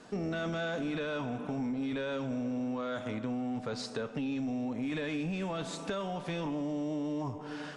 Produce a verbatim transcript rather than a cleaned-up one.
إنما إلهكم إله واحد فاستقيموا إليه واستغفروه